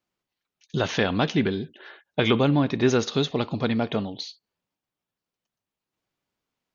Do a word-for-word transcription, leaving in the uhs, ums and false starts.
L'affaire McLibel a globalement été désastreuse pour la compagnie McDonald's.